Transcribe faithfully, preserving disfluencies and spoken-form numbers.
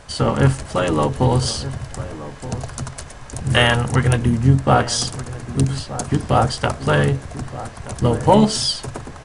So if play low pulse, then we're gonna do jukebox. Oops, jukebox.play low pulse.